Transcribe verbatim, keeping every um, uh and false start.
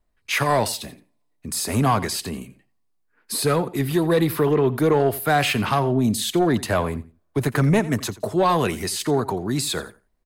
Charleston, and Saint Augustine. So if you're ready for a little good old-fashioned Halloween storytelling with a commitment to quality historical research,